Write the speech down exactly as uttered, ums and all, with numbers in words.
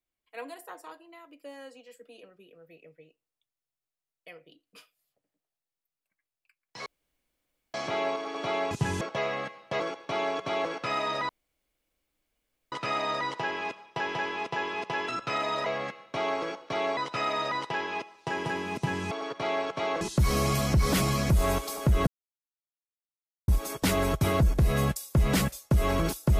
And I'm going to stop talking now because you just repeat and repeat and repeat and repeat and repeat.